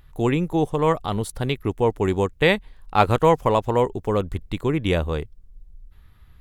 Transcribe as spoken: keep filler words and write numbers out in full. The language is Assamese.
স্কোৰিং কৌশলৰ আনুষ্ঠানিক ৰূপৰ পৰিৱৰ্তে আঘাতৰ ফলাফলৰ ওপৰত ভিত্তি কৰি দিয়া হয়।